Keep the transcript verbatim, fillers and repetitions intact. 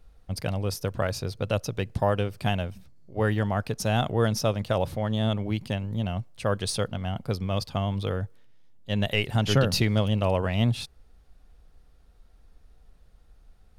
It's going to list their prices, but that's a big part of kind of where your market's at. We're in Southern California, and we can, you know, charge a certain amount because most homes are in the eight hundred sure. to two million dollars range.